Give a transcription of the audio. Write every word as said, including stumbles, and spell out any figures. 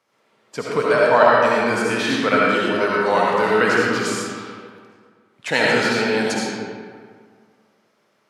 to put that part in this issue, but I get where they were going. They were basically just transitioning into